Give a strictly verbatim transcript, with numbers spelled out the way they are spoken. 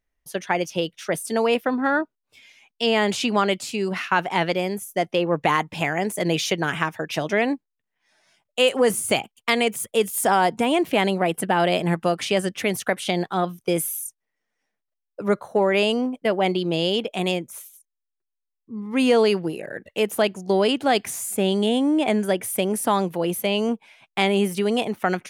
So try to take Tristan away from her. And she wanted to have evidence that they were bad parents and they should not have her children. It was sick. And it's, it's uh, Diane Fanning writes about it in her book. She has a transcription of this recording that Wendy made, and it's really weird. It's like Lloyd like singing and like sing-song voicing, and he's doing it in front of